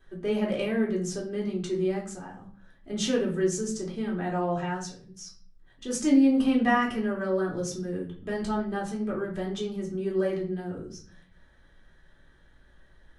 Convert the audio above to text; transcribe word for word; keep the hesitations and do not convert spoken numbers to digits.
They had erred in submitting to the exile, and should have resisted him at all hazards. Justinian came back in a relentless mood, bent on nothing but revenging his mutilated nose.